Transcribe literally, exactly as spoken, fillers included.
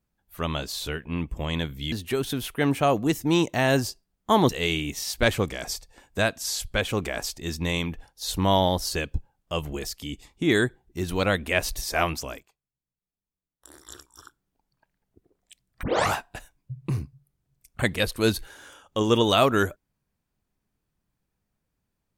from a certain point of view. Is Joseph Scrimshaw with me as almost a special guest. That special guest is named Small Sip of Whiskey. Here is what our guest sounds like. Our guest was a little louder.